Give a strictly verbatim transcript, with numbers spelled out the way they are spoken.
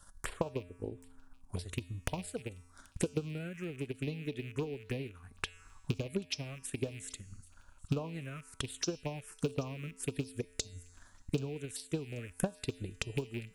Probable, was it even possible, that the murderer would have lingered in broad daylight, with every chance against him, long enough to strip off the garments of his victim, in order still more effectively to hoodwink